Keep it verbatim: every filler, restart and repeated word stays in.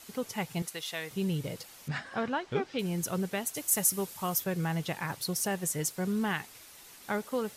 little tech into the show if you need it. I would like your opinions on the best accessible password manager apps or services for a Mac. I recall a